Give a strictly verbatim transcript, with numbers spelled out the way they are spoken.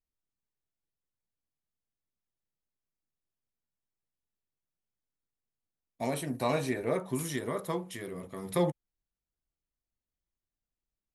Ama şimdi dana ciğeri var, kuzu ciğeri var, tavuk ciğeri var kanka. Tavuk